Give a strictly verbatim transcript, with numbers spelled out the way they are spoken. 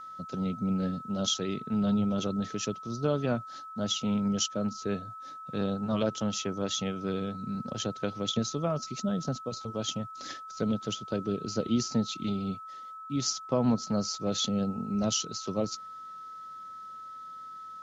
na terenie gminy naszej no nie ma żadnych ośrodków zdrowia. Nasi mieszkańcy no leczą się właśnie w ośrodkach właśnie suwalskich, no i w ten sposób właśnie chcemy też tutaj by zaistnieć i, i wspomóc nas właśnie nasz suwalski